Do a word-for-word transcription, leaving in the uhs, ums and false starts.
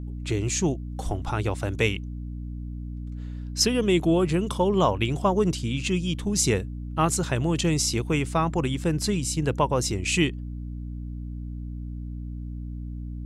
人数恐怕要翻倍。随着美国人口老龄化问题日益凸显，阿兹海默症协会发布了一份最新的报告显示，